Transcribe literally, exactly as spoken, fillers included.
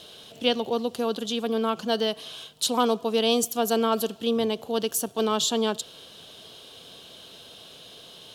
Prijedlog odluke o određivanju naknade članu povjerenstva za nadzor primjene kodeksa ponašanja